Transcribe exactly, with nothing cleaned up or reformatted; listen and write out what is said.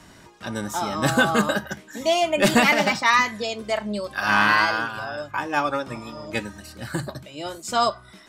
ano na siya na. Hindi, naging ano na siya, gender neutral. Ah, akala ko naman naging ganun na siya. Okay, yun. So,